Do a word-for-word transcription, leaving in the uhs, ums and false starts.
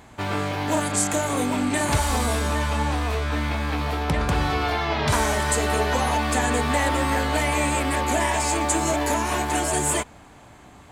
What's going on? I'll take a walk down a memory lane, crash into the car, close and say